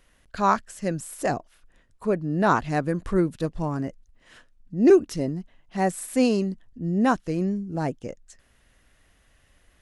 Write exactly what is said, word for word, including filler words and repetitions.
Cox himself could not have improved upon it. Newton has seen nothing like it.